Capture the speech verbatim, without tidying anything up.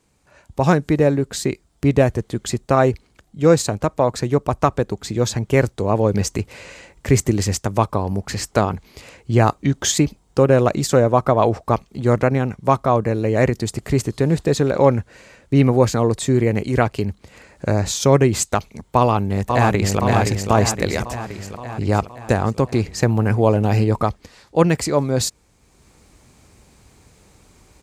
pahoinpidellyksi, pidätetyksi tai joissain tapauksissa jopa tapetuksi, jos hän kertoo avoimesti kristillisestä vakaumuksestaan. Ja yksi todella iso ja vakava uhka Jordanian vakaudelle ja erityisesti kristittyjen yhteisölle on viime vuosina ollut Syyrian ja Irakin äh, sodista palanneet ääri-islamilaiset taistelijat. Ja tämä on toki semmoinen huolenaihe, joka onneksi on myös